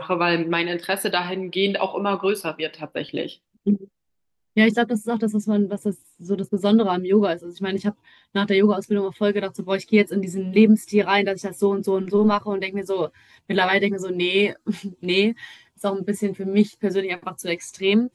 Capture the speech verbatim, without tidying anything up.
weil mein Interesse dahingehend auch immer größer wird tatsächlich. Ja, ich glaube, das ist auch das, was man, was das so das Besondere am Yoga ist. Also ich meine, ich habe nach der Yoga-Ausbildung auch voll gedacht, so, boah, ich gehe jetzt in diesen Lebensstil rein, dass ich das so und so und so mache und denke mir so, mittlerweile denke ich mir so, nee, nee, ist auch ein bisschen für mich persönlich einfach zu extrem.